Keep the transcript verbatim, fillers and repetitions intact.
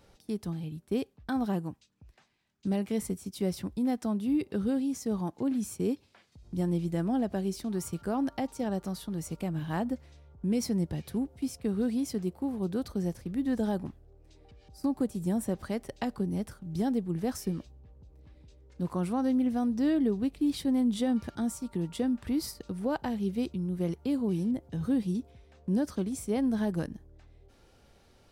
qui est en réalité un dragon. Malgré cette situation inattendue, Ruri se rend au lycée. Bien évidemment, l'apparition de ses cornes attire l'attention de ses camarades, mais ce n'est pas tout, puisque Ruri se découvre d'autres attributs de dragon. Son quotidien s'apprête à connaître bien des bouleversements. Donc en juin deux mille vingt-deux, le Weekly Shonen Jump ainsi que le Jump Plus voient arriver une nouvelle héroïne, Ruri, notre lycéenne dragonne.